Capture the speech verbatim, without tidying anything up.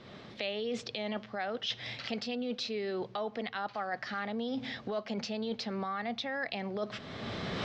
phased-in approach, continue to open up our economy. We'll continue to monitor and look